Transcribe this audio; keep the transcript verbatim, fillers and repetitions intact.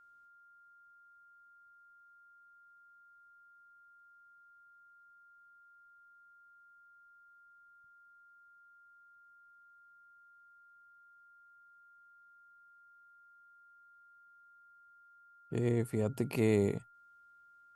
Eh, fíjate que